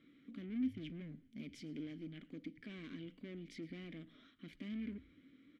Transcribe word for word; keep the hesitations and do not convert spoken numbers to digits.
Το κανόνα θεσμό, έτσι, δηλαδή ναρκωτικά, αλκοόλ, τσιγάρα, αυτά είναι